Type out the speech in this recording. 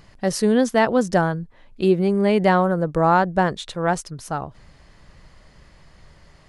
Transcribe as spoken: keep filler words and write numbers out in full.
As soon as that was done, Evening lay down on the broad bench to rest himself.